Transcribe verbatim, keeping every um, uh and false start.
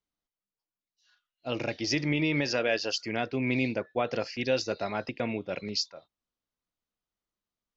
El requisit mínim és haver gestionat un mínim de quatre fires de temàtica modernista.